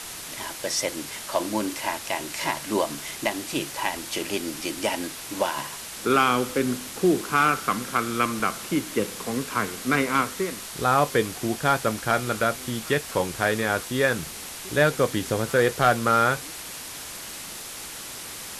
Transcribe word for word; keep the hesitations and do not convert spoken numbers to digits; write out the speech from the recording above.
เปอร์เซ็นต์ ของมูลค่าการค้ารวมดังที่ท่านจุลินทร์ยืนยันว่าลาวเป็นคู่ค้าสำคัญลำดับที่เจ็ดของไทยในอาเซียนลาวเป็นคู่ค้าสำคัญลำดับที่เจ็ดของไทยในอาเซียนแล้วก็ปีสองพันสิบเอ็ดผ่านมา